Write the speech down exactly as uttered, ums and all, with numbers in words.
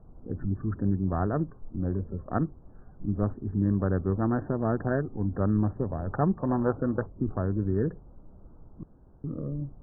zum zuständigen Wahlamt, meldest es an und sagst, ich nehme bei der Bürgermeisterwahl teil und dann machst du Wahlkampf und dann wirst du im besten Fall gewählt.